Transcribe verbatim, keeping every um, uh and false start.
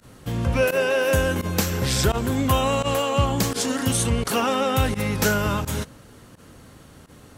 Ben жаныма жүрсің қайда?